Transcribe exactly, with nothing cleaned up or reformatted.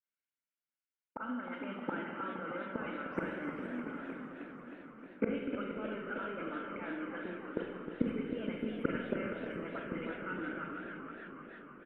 Anna ja tehtävät alkoivat sairausrakenteen. Riski oli paljolta aiemmalta käynnistä tuttu. Silti pienet kitkerät perustajat lopattelivat Annata.